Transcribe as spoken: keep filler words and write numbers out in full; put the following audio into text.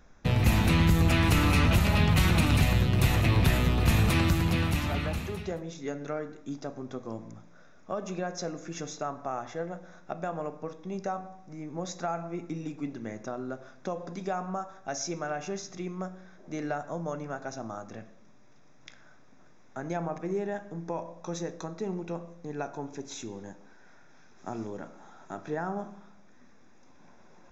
Salve a tutti amici di Android Ita punto com. Oggi, grazie all'ufficio stampa Acer, abbiamo l'opportunità di mostrarvi il Liquid Metal, top di gamma assieme all'Acer Stream della omonima casa madre. Andiamo a vedere un po' cosa è contenuto nella confezione. Allora, apriamo.